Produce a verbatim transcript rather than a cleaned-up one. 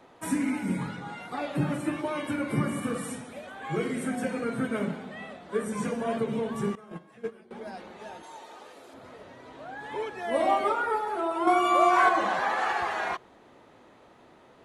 I pass the mic to the priestess. Ladies and gentlemen, Finna, this is your microphone tonight.